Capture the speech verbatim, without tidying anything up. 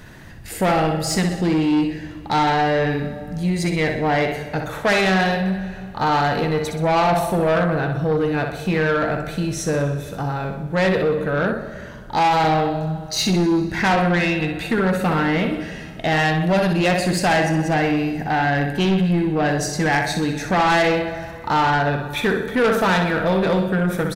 from simply uh, using it like a crayon uh, in its raw form, and I'm holding up here a piece of uh, red ochre, um, to powdering and purifying. And one of the exercises I uh, gave you was to actually try uh, pur- purifying your own ochre from